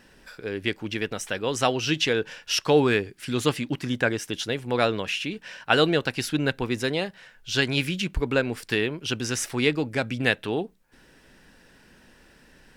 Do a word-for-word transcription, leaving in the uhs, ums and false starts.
wieku dziewiętnastego, założyciel szkoły filozofii utylitarystycznej w moralności, ale on miał takie słynne powiedzenie, że nie widzi problemu w tym, żeby ze swojego gabinetu